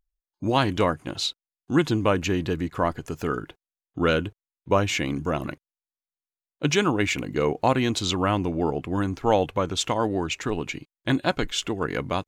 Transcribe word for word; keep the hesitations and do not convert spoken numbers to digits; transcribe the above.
Why Darkness? Written by J. Davy Crockett the third. Read by Shane Browning. A generation ago, audiences around the world were enthralled by the Star Wars trilogy, an epic story about